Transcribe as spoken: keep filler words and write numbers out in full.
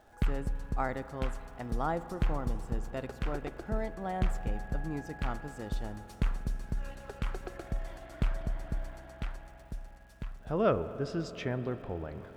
articles, and live performances that explore the current landscape of music composition. Hello, this is Chandler Poling.